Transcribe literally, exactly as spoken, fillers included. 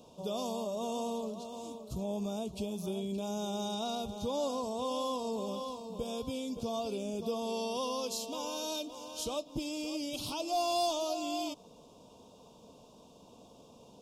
داشت کمک زینب کن، ببین کار دشمن شد بی حیایی.